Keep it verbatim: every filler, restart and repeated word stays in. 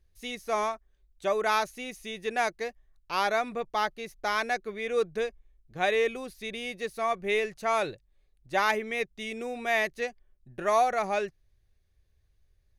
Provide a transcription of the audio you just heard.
अस्सी सँ चौरासी सीजनक आरम्भ पाकिस्तानक विरुद्ध घरेलू सीरीजसँ भेल छल, जाहिमे तीनू मैच ड्रॉ रहल।